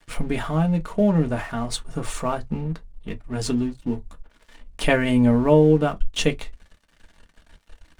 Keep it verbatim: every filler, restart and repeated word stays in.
from behind the corner of the house with a frightened yet resolute look, carrying a rolled-up check